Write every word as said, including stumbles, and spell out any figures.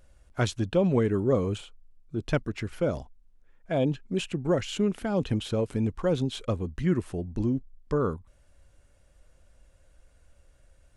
As the dumbwaiter rose, the temperature fell, and Mister Brush soon found himself in the presence of a beautiful blue berg.